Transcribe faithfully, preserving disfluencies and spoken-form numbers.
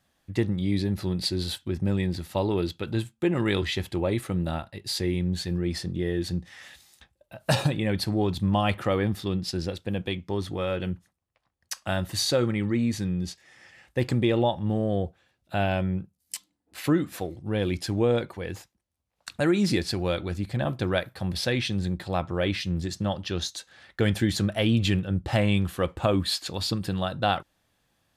didn't use influencers with millions of followers, but there's been a real shift away from that, it seems, in recent years, and you know, towards micro influencers. That's been a big buzzword, and um, for so many reasons, they can be a lot more um, fruitful, really, to work with. They're easier to work with. You can have direct conversations and collaborations. It's not just going through some agent and paying for a post or something like that.